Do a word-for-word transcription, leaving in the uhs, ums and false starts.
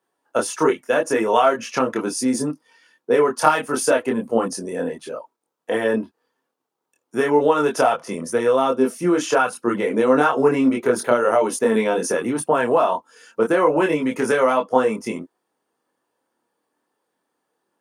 a streak. That's a large chunk of a season. They were tied for second in points in the N H L. And they were one of the top teams. They allowed the fewest shots per game. They were not winning because Carter Hart was standing on his head. He was playing well, but they were winning because they were outplaying teams.